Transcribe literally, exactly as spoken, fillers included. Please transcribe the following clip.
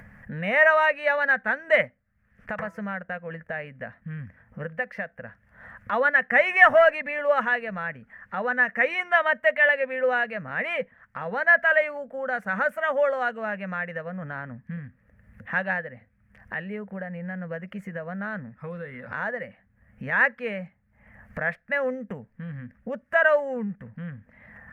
ನೇರವಾಗಿ ಅವನ ತಂದೆ ತಪಸ್ಸು ಮಾಡ್ತಾ ಕುಳಿತಾ ಇದ್ದ ವೃದ್ಧಕ್ಷತ್ರ. ಅವನ ಕೈಗೆ ಹೋಗಿ ಬೀಳುವ ಹಾಗೆ ಮಾಡಿ, ಅವನ ಕೈಯಿಂದ ಮತ್ತೆ ಕೆಳಗೆ ಬೀಳುವ ಹಾಗೆ ಮಾಡಿ, ಅವನ ತಲೆಯೂ ಕೂಡ ಸಹಸ್ರ ಹೋಳುವಾಗುವ ಹಾಗೆ ಮಾಡಿದವನು ನಾನು. ಹಾಗಾದರೆ ಅಲ್ಲಿಯೂ ಕೂಡ ನಿನ್ನನ್ನು ಬದುಕಿಸಿದವ ನಾನು. ಹೌದಯ್ಯ. ಆದರೆ ಯಾಕೆ? ಪ್ರಶ್ನೆ ಉಂಟು, ಉತ್ತರವೂ ಉಂಟು.